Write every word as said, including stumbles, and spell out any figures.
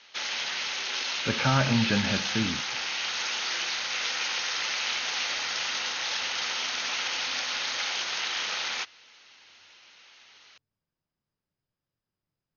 The car engine has seized.